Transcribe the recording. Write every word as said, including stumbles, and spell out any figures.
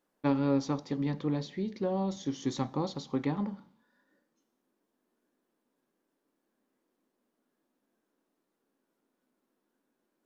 Va euh, sortir bientôt la suite là. C'est c'est sympa, ça se regarde.